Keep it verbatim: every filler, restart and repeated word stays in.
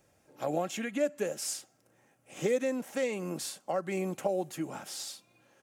I want you to get this. Hidden things are being told to us.